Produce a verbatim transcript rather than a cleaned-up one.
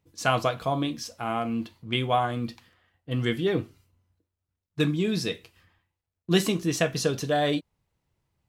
Sounds Like Comics and Rewind in Review. The music. Listening to this episode today,